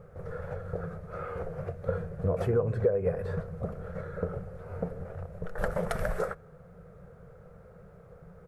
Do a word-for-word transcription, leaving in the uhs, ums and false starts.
Not too long to go yet.